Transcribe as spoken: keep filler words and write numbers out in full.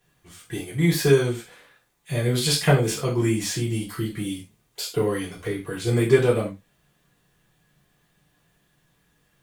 being abusive. And it was just kind of this ugly, seedy, creepy story in the papers. And they did it on